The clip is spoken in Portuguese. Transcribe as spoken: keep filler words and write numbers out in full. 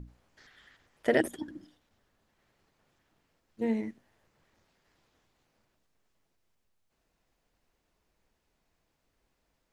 Interessante. É.